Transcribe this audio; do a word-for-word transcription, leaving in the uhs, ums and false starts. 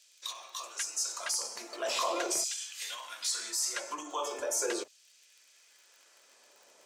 Colors and stuff. Some people like colors, you know. And so you see a blue button that says